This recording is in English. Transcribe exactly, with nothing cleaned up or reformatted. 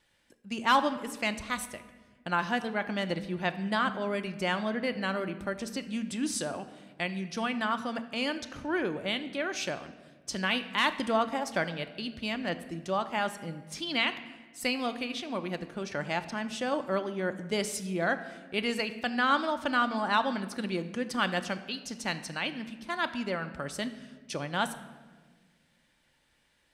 The album is fantastic, and I highly recommend that if you have not already downloaded it, not already purchased it, you do so, and you join Nahum and crew and Gershon tonight at the Doghouse starting at eight p m That's the Doghouse in Teaneck. Same location where we had the Kosher halftime show earlier this year. It is a phenomenal, phenomenal album, and it's going to be a good time. That's from eight to ten tonight. And if you cannot be there in person, join us